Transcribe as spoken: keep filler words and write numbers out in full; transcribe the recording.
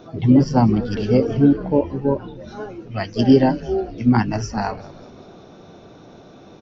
ntimuzamugirire nk'uko bo bagirira imana zabo.